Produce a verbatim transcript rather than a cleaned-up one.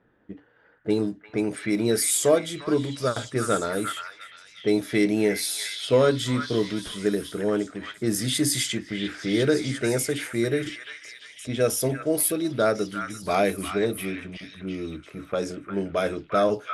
Tem tem feirinhas só de produtos artesanais, tem feirinhas só de produtos eletrônicos. Existe esses tipos de feira e tem essas feiras que já são consolidadas do de bairros, né, de de de que faz num bairro tal.